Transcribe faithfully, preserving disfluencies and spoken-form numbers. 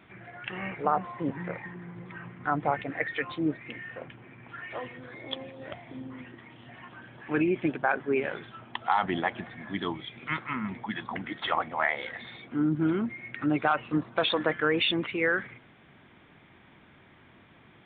Lots pizza. I'm talking extra cheese pizza. What do you think about Guido's? I'll be liking some Guido's. Mm-mm. Guido's gonna get you on your ass. Mm-hmm. And they got some special decorations here.